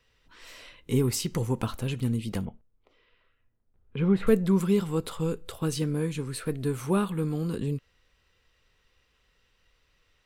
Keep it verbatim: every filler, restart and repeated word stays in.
Et aussi pour vos partages, bien évidemment. Je vous souhaite d'ouvrir votre troisième œil, je vous souhaite de voir le monde d'une